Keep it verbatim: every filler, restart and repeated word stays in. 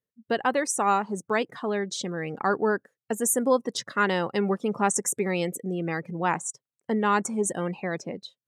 but others saw his bright-colored, shimmering artwork as a symbol of the Chicano and working-class experience in the American West, a nod to his own heritage.